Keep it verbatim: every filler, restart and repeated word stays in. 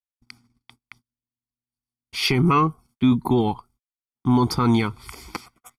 Chemin du Gour, Montagnat